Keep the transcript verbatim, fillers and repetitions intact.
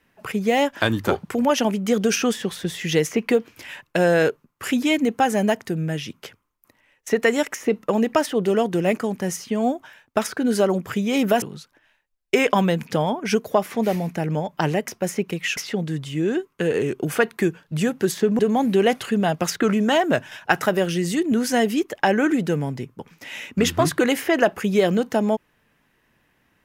Prière, Anita. Pour, pour moi, j'ai envie de dire deux choses sur ce sujet. C'est que euh, prier n'est pas un acte magique. C'est-à-dire qu'on n'est pas sur de l'ordre de l'incantation, parce que nous allons prier, il va... Et en même temps, je crois fondamentalement à l'ex-passer quelque chose de Dieu, euh, au fait que Dieu peut se demander de l'être humain, parce que lui-même, à travers Jésus, nous invite à le lui demander. Bon. Mais mm-hmm. je pense que l'effet de la prière, notamment...